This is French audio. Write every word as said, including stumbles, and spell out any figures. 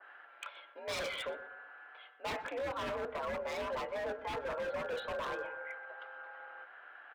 Mais Sue, McClure avoue à Homer la véritable raison de son mariage.